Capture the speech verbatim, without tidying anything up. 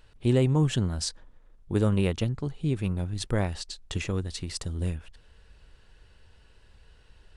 He lay motionless, with only a gentle heaving of his breast to show that he still lived.